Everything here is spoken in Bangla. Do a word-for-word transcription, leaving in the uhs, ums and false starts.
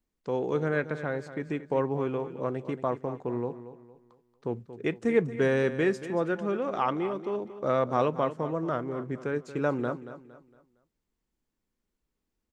তো ওইখানে একটা সাংস্কৃতিক পর্ব হইলো, অনেকেই পারফর্ম করলো। তো এর থেকে বেস্ট মজাটা হলো আমিও তো আহ, ভালো পারফর্মার না, আমি ওর ভিতরে ছিলাম না।